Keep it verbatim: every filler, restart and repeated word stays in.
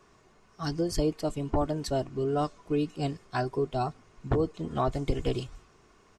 Other sites of importance were Bullock Creek and Algota, both in Northern Territory.